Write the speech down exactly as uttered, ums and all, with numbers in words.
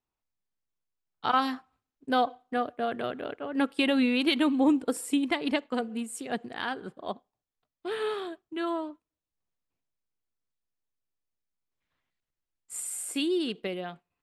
Ah, no, no, no, no, no, no, no quiero vivir en un mundo sin aire acondicionado. No. Sí, pero